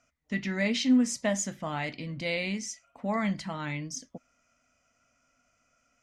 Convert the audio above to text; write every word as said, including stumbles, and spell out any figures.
The duration was specified in days, quarantines,